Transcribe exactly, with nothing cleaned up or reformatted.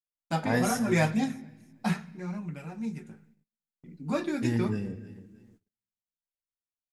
Tapi I orang see. ngelihatnya, ah ini orang beneran nih gitu. Gue juga Iya, gitu. iya, iya.